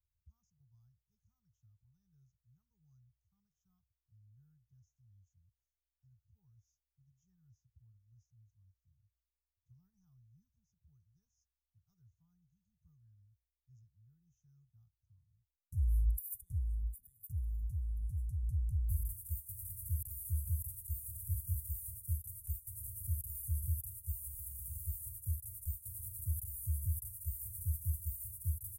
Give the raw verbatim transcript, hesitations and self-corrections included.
possible by A Comic Shop, Orlando's number one comic shop and nerd destination. And of course, with the generous support of listeners like you. To learn how you can support this and other fine geeky programming, visit nerdy show dot com.